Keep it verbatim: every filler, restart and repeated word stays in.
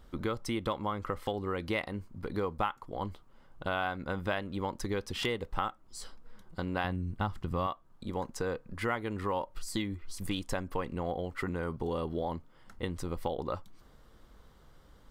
go to your .minecraft folder again, but go back one, um, and then you want to go to shader packs, and then after that you want to drag and drop Zeus V ten point zero Ultra No Blur one into the folder.